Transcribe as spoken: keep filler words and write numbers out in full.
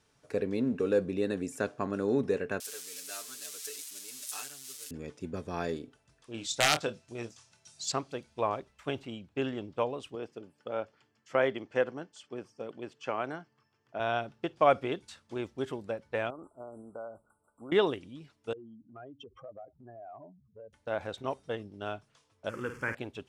කරමින් ඩොලර් බිලියන විස්සක් පමණ වූ දෙරට අතර වෙළඳාම නැවත ඉක්මනින් ආරම්භ වනු ඇති බවයි. We started with something like twenty billion dollars worth of uh, trade impediments with uh, with China. Uh, bit by bit, we've whittled that down, and uh, really the major product now that uh, has not been uh, let back into